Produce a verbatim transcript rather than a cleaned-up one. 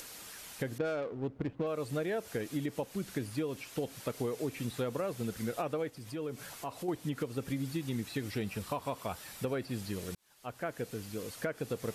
когда вот пришла разнарядка или попытка сделать что-то такое очень своеобразное, например, а давайте сделаем охотников за привидениями всех женщин, ха-ха-ха, давайте сделаем. А как это сделать? Как это прописать?